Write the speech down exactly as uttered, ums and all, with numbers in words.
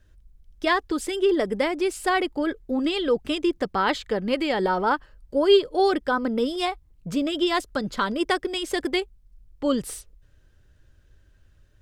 क्या तुसें गी लगदा ऐ जे साढ़े कोल उ'नें लोकें दी तपाश करने दे अलावा कोई होर कम्म नेईं ऐ जि'नें गी अस पन्छानी तक नेईं सकदे? पुलस